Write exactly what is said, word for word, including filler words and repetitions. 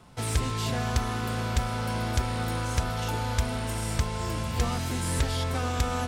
Сейчас вот и сошла